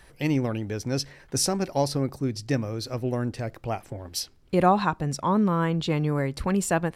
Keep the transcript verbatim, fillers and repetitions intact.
any learning business, the summit also includes demos of LearnTech platforms. It all happens online January twenty-seventh